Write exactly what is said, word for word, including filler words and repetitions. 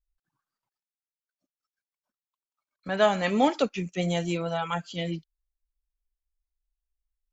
Madonna, è molto più impegnativo della macchina di...